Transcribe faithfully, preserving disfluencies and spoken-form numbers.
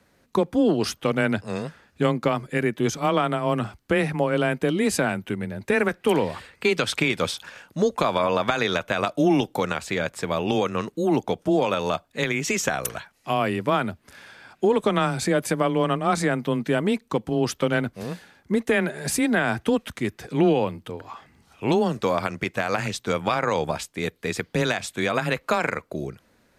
Mikko Puustonen, mm. jonka erityisalana on pehmoeläinten lisääntyminen. Tervetuloa. Kiitos, kiitos. Mukava olla välillä täällä ulkona sijaitsevan luonnon ulkopuolella, eli sisällä. Aivan. Ulkona sijaitsevan luonnon asiantuntija Mikko Puustonen, mm. miten sinä tutkit luontoa? Luontoahan pitää lähestyä varovasti, ettei se pelästy ja lähde karkuun.